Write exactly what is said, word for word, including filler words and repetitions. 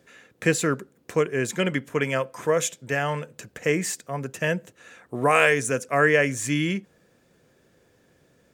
Pisser put is going to be putting out Crushed Down to Paste on the tenth. Rise, that's R E I Z.